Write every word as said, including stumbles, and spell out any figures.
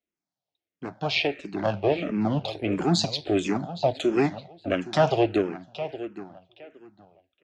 La pochette de l'album montre une grosse explosion entourée d'un cadre doré.